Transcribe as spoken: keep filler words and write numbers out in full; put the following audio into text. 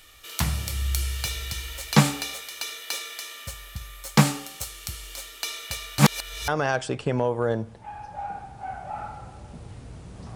I actually came over and